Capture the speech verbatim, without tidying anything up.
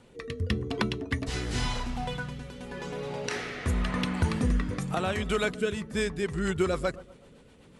À la une de l'actualité, début de la vacances.